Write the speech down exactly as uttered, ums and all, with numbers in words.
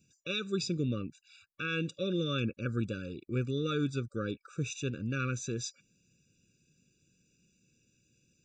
every single month and online every day with loads of great Christian analysis,